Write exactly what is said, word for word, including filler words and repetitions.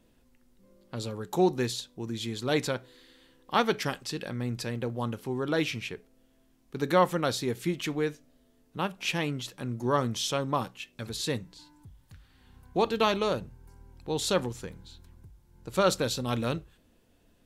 As I record this all these years later, I've attracted and maintained a wonderful relationship with a girlfriend I see a future with, and I've changed and grown so much ever since. What did I learn? Well, several things. The first lesson I learned